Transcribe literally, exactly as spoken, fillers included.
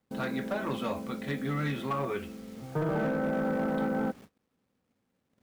Take your pedals off, but keep your ears lowered.